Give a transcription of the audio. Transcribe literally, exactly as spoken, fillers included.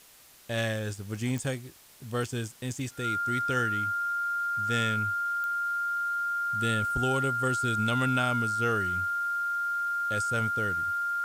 as Virginia Tech versus N C State three thirty. Then then Florida versus number nine Missouri at seven thirty.